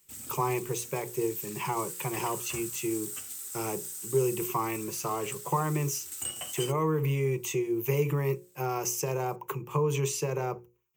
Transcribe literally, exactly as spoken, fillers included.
client perspective and how it kind of helps you to uh, really define massage requirements, to an overview, to vagrant uh, setup, composer setup,